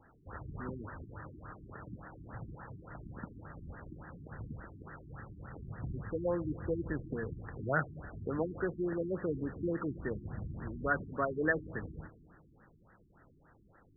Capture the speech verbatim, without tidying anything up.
Someone dictated to what? Democracy is also dictated to, but by election.